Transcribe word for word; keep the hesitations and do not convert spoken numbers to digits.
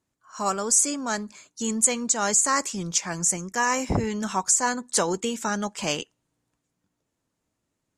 何老師問現正在沙田長城街勸學生早啲返屋企